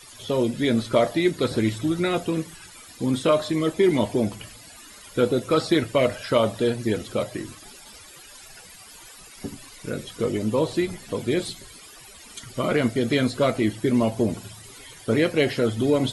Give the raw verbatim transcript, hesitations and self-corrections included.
savu dienas kārtību, kas ir izsludināta, un, un sāksim ar pirmo punktu. Tātad, kas ir par šādu te dienas kārtību? Redzu, ka vienbalsīgi, paldies. Pārējām pie dienas kārtības pirmā punkta. Par iepriekšējās domas